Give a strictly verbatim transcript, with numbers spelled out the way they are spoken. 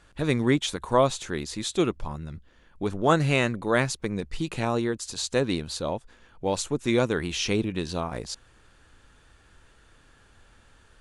Having reached the cross-trees, he stood upon them, with one hand grasping the peak halyards to steady himself, whilst with the other he shaded his eyes.